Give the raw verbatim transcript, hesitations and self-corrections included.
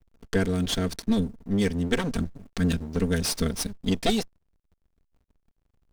пи ар-ландшафт, ну, мир не берем, там, понятно, другая ситуация. И ты